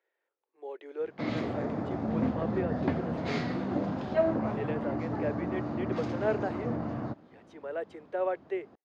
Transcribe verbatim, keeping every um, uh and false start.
Modular cleaner फायरिंगची मोजमापे अचूक नसतात. दिलेल्या जागेत कॅबिनेट नीट बसणार नाही याची मला चिंता वाटते.